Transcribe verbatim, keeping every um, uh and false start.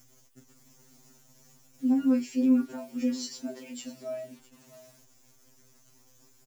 Новые фильмы про ужасы смотреть онлайн.